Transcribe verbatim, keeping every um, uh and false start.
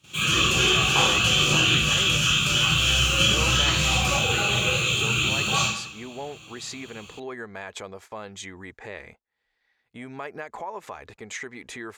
Receive an employer match on the funds you repay. You might not qualify to contribute to your